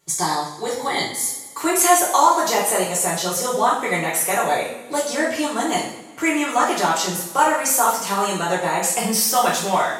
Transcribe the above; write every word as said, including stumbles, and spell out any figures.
style with Quince. Quince has all the jet-setting essentials you'll want for your next getaway, like European linen, premium luggage options, buttery soft Italian leather bags, and so much more.